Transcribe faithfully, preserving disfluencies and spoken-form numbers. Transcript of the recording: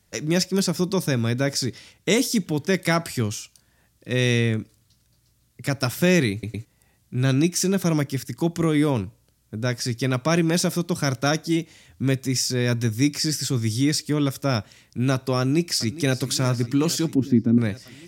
μιας και είμαι σε αυτό το θέμα, εντάξει, έχει ποτέ κάποιος ε, καταφέρει να ανοίξει ένα φαρμακευτικό προϊόν, εντάξει, και να πάρει μέσα αυτό το χαρτάκι με τις ε, αντεδείξεις, τις οδηγίες και όλα αυτά, να το ανοίξει, ανοίξει και να το ξαναδιπλώσει όπως ήταν, ναι,